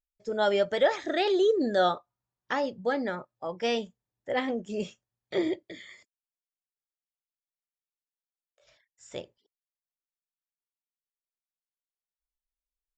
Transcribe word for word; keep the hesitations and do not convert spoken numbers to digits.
tu novio, pero es re lindo. Ay, bueno, ok, tranqui. Sí.